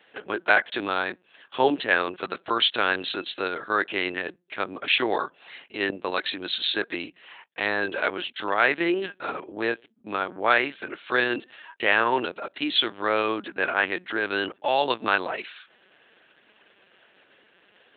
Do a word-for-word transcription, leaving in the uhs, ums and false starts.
and went back to my hometown for the first time since the hurricane had come ashore in Biloxi, Mississippi. And I was driving uh, with my wife and a friend down a, a piece of road that I had driven all of my life.